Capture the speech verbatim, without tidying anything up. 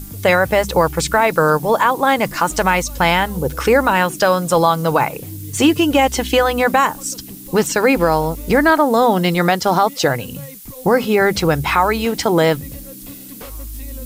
Therapist or prescriber will outline a customized plan with clear milestones along the way, so you can get to feeling your best. With Cerebral, you're not alone in your mental health journey. We're here to empower you to live